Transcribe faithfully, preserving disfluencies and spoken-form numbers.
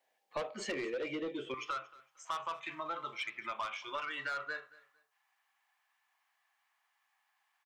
farklı seviyelere gelebiliyor. Sonuçta startup firmaları da bu şekilde başlıyorlar ve ileride